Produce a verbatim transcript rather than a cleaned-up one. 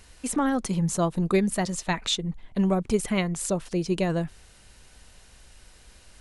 He smiled to himself in grim satisfaction and rubbed his hands softly together.